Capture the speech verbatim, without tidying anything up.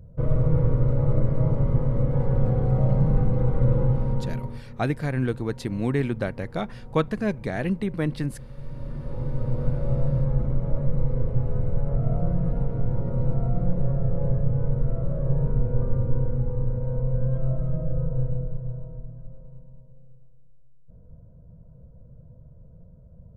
అధికారంలోకి వచ్చి మూడేళ్లు దాటాక కొత్తగా గ్యారంటీ పెన్షన్స్